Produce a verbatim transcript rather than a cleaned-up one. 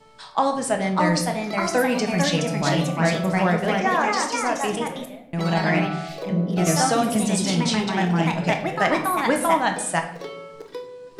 all of a sudden there's, sudden, there's thirty different shades of white, right? Before I'd be like, yeah, yeah just do that basic, you know, whatever. And, and you know, so inconsistent, change my mind. Okay, but with all that said,